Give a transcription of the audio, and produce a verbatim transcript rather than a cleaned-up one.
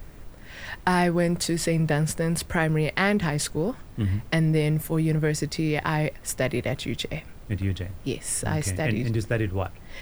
I went to Saint Dunstan's primary and high school, mm-hmm. and then for university, I studied at U J. At U J? Yes, okay. I studied. And, and you studied what?